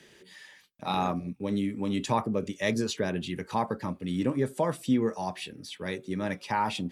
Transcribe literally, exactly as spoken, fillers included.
Um, when you when you talk about the exit strategy of a copper company, you don't you have far fewer options, right? The amount of cash and